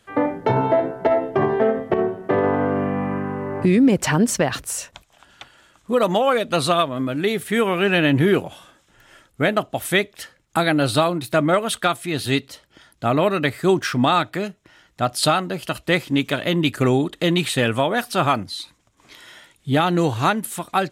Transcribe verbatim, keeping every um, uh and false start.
Hun med tandsvärts. Goedemorgen tezamen, mijn lieve Führerinnen en Führer. Wenn er perfekt aan de sound der morgenskaffie zit, dan laat het goed smaken dat zandig der techniker en die kloot en ik zelf al werd ze Hans. Ja, nu hand voor al